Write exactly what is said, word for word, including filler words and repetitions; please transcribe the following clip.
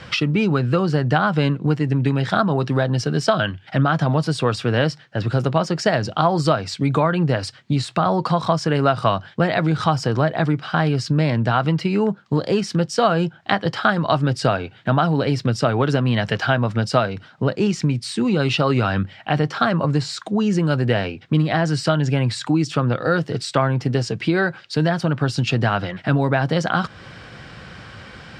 should be with those that daven with the Dimdumei Chama, with the redness of the sun. And Matam, what's the source for this? That's because the pasuk says, Al Zais, regarding this, Yispal Kal Chasadei Lecha, let every chased, let every pious man daven to you, L'eis Mitzai, at the time of Mitzai. Now, Mahu L'eis Mitzai, what does that mean at the time of Mitzai? L'eis Mitzuyai Shel Yaim, at the time of the squeezing of the day, meaning as the sun is getting squeezed from the earth, it's starting to disappear, so that's when a person should daven. And more about this,